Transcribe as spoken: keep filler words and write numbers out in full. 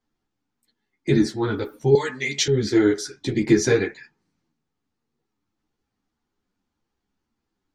It is one of the four nature reserves to be gazetted.